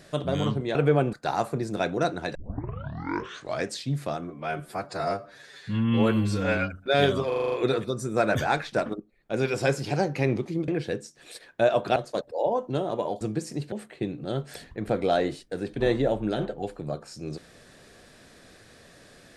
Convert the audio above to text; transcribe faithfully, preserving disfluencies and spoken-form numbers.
Drei Monate im Jahr. Gerade wenn man da von diesen drei Monaten halt Schweiz Skifahren mit meinem Vater mm, und äh, ja. so, oder sonst in seiner Werkstatt. Also das heißt, ich hatte keinen wirklich mit eingeschätzt. Äh, auch gerade zwar dort, ne, aber auch so ein bisschen, ich bin Kind, ne, im Vergleich. Also ich bin ja hier auf dem Land aufgewachsen. So.